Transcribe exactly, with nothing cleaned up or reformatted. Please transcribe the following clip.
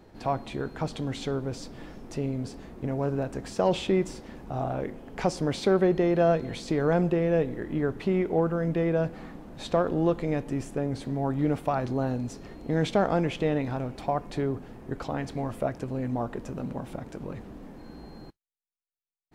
Talk to your customer service teams, you know, whether that's Excel sheets, uh, customer survey data, your C R M data, your E R P ordering data. Start looking at these things from a more unified lens. You're going to start understanding how to talk to your clients more effectively and market to them more effectively.